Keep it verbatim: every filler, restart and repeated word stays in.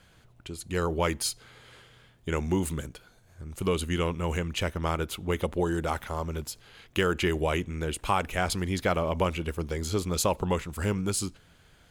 which is Garrett White's, you know, movement. And for those of you who don't know him, check him out. It's wake up warrior dot com, and it's Garrett J. White, and there's podcasts. I mean, he's got a, a bunch of different things. This isn't a self-promotion for him. This is